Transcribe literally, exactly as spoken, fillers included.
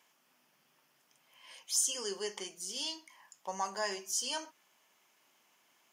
Силой в этот день помогаю тем,